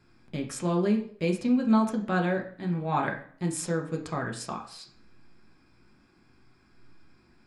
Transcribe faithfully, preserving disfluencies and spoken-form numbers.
Bake slowly, basting with melted butter and water, and serve with tartar sauce.